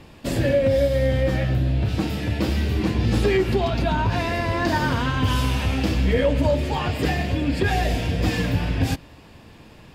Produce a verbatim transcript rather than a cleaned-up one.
Se, se for já era, eu vou fazer do jeito.